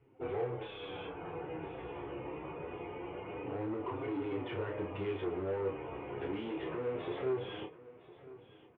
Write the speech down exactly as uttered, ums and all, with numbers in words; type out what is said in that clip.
More new completely interactive Gears of War. The Wii experience is